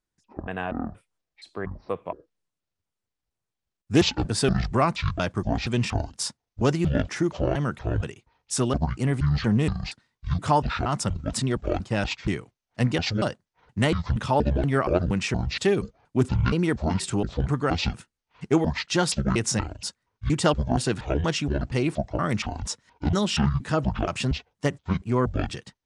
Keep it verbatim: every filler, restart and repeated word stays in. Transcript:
coming out of spring football. This episode is brought to you by Progressive Insurance. Whether you do true crime or comedy, celebrity interviews or news, you can call the shots on what's in your podcast too. And guess what? Now you can call them on your auto insurance too with the Name Your Points tool from Progressive. It works just like it sounds. You tell Progressive how much you want to pay for car insurance, and they'll show you coverage options that fit your budget.